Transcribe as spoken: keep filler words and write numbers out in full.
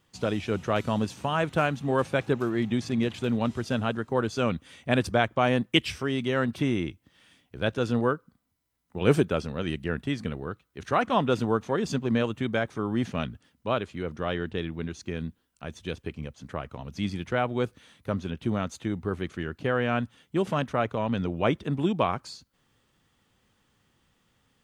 Study showed Tricalm is five times more effective at reducing itch than one percent hydrocortisone, and it's backed by an itch-free guarantee. If that doesn't work, well, if it doesn't work, the guarantee is going to work. If Tricalm doesn't work for you, simply mail the tube back for a refund. But if you have dry, irritated winter skin, I'd suggest picking up some Tricalm. It's easy to travel with, comes in a two-ounce tube, perfect for your carry-on. You'll find Tricalm in the white and blue box.